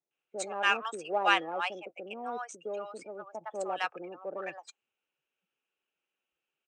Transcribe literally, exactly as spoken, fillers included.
sonarnos igual, ¿no? Hay gente que no, es que yo siempre voy a estar sola porque no me puedo relacionar.